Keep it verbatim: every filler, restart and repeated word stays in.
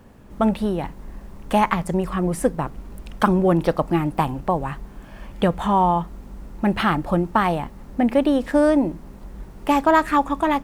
บางทีอ่ะแกอาจจะมีความรู้สึกแบบกังวลเกี่ยวกับงานแต่งเปล่าวะเดี๋ยวพอมันผ่านพ้นไปอ่ะมันก็ดีขึ้นแกก็รักเขาเขาก็รัก